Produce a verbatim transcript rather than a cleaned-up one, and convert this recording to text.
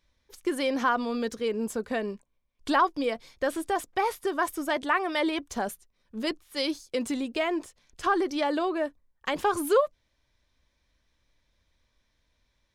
gesehen haben, um mitreden zu können. Glaub mir, das ist das Beste, was du seit langem erlebt hast. Witzig, intelligent, tolle Dialoge. Einfach super.